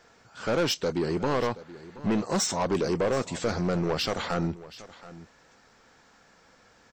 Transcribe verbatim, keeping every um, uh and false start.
خرجت بعبارة من أصعب العبارات فهما وشرحا